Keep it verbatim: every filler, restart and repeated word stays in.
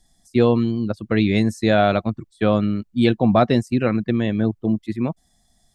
acción, la supervivencia, la construcción y el combate en sí realmente me, me gustó muchísimo.